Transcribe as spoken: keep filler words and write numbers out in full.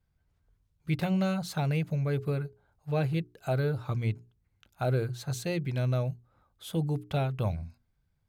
बिथांना सानै फंबायफोर वाहिद आरो हामिद आरो सासे बिनानाव शगुफ्ता दं।